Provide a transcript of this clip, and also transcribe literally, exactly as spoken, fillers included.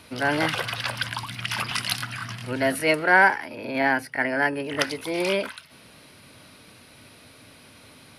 Misalnya kuda zebra ya, sekali lagi kita cuci.